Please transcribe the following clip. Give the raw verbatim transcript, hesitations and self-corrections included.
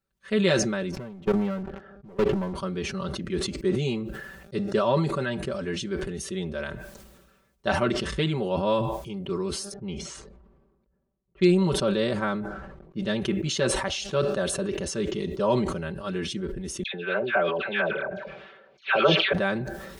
خیلی از مریضان اینجا میان موقعی که ما میخوایم بهشون آنتی بیوتیک بدیم ادعا میکنن که آلرژی به پنیسیلین دارن، در حالی که خیلی موقع‌ها این درست نیست. توی این مطالعه هم دیدن که بیش از هشتاد درصد کسایی که ادعا میکنن آلرژی به پنیسیلین دارن واقعا ندارن. تلاش کردن